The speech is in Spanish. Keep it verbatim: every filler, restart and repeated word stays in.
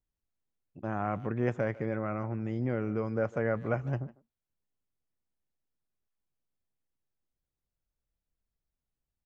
Ah, porque ya sabes que mi hermano es un niño, él de dónde va a sacar plata.